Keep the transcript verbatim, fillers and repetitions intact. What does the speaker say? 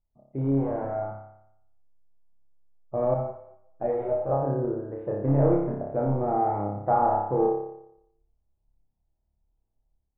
في اه هي الصراحة اللي شدني قوي كانت افلام آه، بتاع سو.